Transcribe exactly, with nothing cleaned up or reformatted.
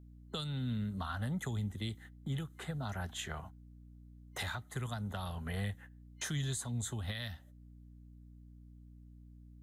어떤 많은 교인들이 이렇게 말하죠. 대학 들어간 다음에 주일 성수해.